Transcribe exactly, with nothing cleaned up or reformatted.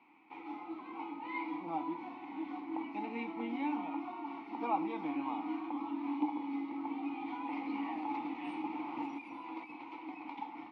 啊，你跟那个不一样啊，这老天没的嘛。